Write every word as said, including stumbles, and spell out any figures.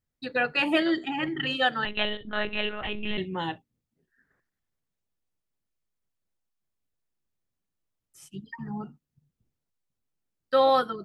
Yo creo que es el, es en río, no en el, no en el, en el mar. Sí, amor. Todo,